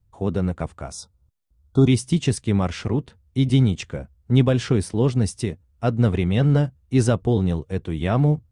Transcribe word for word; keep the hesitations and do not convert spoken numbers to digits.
хода на Кавказ. Туристический маршрут, единичка, небольшой сложности, одновременно и заполнил эту яму,